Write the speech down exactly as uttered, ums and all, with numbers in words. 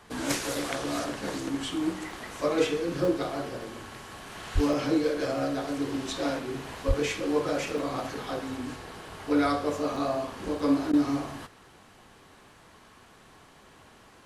فرشدها وقعدها وهيأ لها لعله سالم وباشرها في الحديث ولعطفها وطمأنها